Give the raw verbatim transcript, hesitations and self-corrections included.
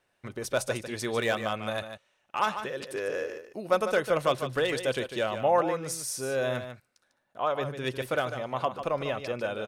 M L B:s bästa hittills i år igen, men äh, ja, det är lite oväntat högt framförallt för Braves där tycker jag. Marlins, äh, ja, jag vet inte vilka förväntningar man hade på dem egentligen där.